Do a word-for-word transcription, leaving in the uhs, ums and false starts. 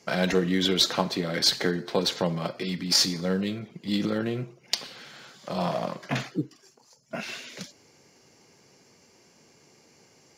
Android users CompTIA Security Plus from uh, A B C Learning, e-learning. Uh,